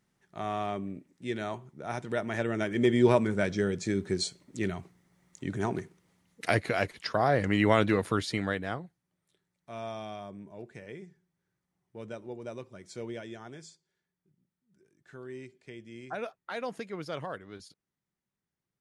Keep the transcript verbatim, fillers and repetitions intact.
Um, you know, I have to wrap my head around that. Maybe you'll help me with that, Jared, too, because, you know, you can help me. I could, I could try. I mean, you want to do a first team right now? Um, okay. Well, that what would that look like? So we got Giannis, Curry, K D. I don't, I don't think it was that hard. It was